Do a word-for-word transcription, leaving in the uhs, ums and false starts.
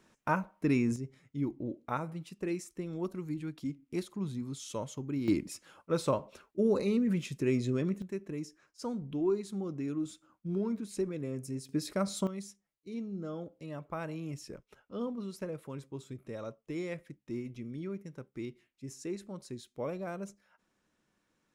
A treze e o A vinte e três tem um outro vídeo aqui exclusivo só sobre eles. Olha só, o M vinte e três e o M trinta e três são dois modelos muito semelhantes em especificações e não em aparência. Ambos os telefones possuem tela T F T de mil e oitenta p de seis ponto seis polegadas,